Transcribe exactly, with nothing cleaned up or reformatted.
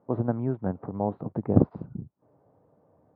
was an amusement for most of the guests.